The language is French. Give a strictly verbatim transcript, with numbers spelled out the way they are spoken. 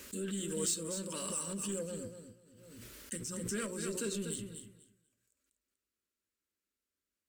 Le livre se vendra environ exemplaires aux États-Unis.